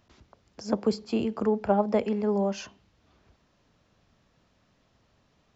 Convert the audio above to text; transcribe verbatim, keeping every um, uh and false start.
запусти игру правда или ложь